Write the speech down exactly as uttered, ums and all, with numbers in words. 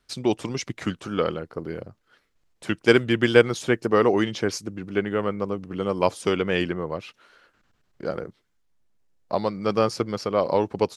içerisinde oturmuş bir kültürle alakalı ya. Türklerin birbirlerine sürekli böyle oyun içerisinde birbirlerini görmeden de birbirlerine laf söyleme eğilimi var. Yani ama nedense mesela Avrupa Batı